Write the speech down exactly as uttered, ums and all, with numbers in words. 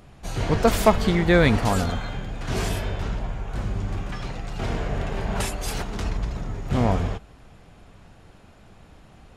What the fuck are you doing, Connor? Come on.